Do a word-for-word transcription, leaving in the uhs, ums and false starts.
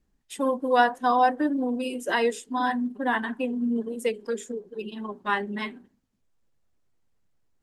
Shoot हुआ था, और भी मूवीज आयुष्मान खुराना की मूवीज एक तो शूट हुई है भोपाल में।